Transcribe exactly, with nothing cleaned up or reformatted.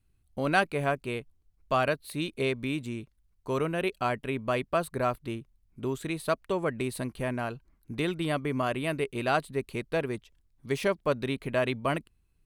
ਉਨ੍ਹਾਂ ਕਿਹਾ ਕਿ ਭਾਰਤ ਸੀ A B G coronary artery bypass graph ਦੀ ਦੂਸਰੀ ਸਭ ਤੋਂ ਵੱਡੀ ਸੰਖਿਆ ਨਾਲ ਦਿਲ ਦੀਆਂ ਬਿਮਾਰੀਆਂ ਦੇ ਇਲਾਜ ਦੇ ਖੇਤਰ ਵਿੱਚ ਵਿਸ਼ਵ ਪੱਧਰੀ ਖਿਡਾਰੀ ਬਣ